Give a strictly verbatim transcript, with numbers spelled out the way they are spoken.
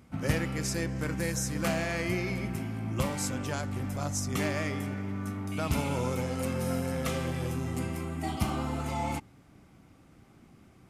Perché se perdessi lei, lo so già che impazzirei d'amore.